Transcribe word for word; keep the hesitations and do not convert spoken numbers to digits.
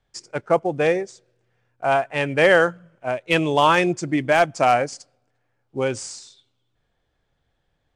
a couple days, uh, and there, uh, in line to be baptized, was